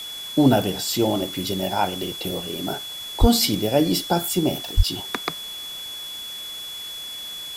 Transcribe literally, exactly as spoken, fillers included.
Una versione più generale del teorema considera gli spazi metrici.